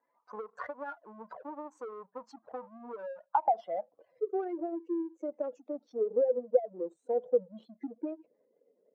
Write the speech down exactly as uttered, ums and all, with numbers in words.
Vous pouvez très bien vous trouver ces petits produits euh, à pas cher. Pour les jeunes filles, c'est un tuto qui est réalisable sans trop de difficultés.